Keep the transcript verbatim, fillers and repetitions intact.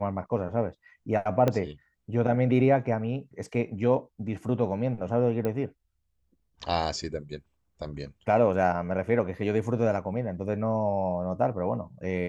más cosas, ¿sabes? Y aparte, sí. yo también diría que a mí es que yo disfruto comiendo, ¿sabes lo que quiero decir? Ah, sí, también, también. Claro, o sea, me refiero que es que yo disfruto de la comida, entonces no, no tal, pero bueno, eh,